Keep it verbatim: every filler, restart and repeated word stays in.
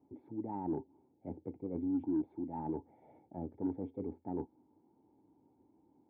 v Súdánu, respektive v Jižním Súdánu. K tomu se ještě dostanu.